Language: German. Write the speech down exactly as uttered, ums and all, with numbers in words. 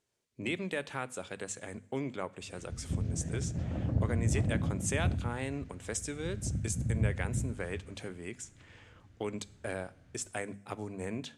Neben der Tatsache, dass er ein unglaublicher Saxophonist ist, organisiert er Konzertreihen und Festivals, ist in der ganzen Welt unterwegs und äh, ist ein Abonnent